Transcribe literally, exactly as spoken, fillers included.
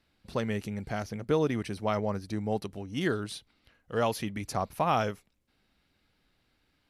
playmaking and passing ability, which is why I wanted to do multiple years, or else he'd be top five.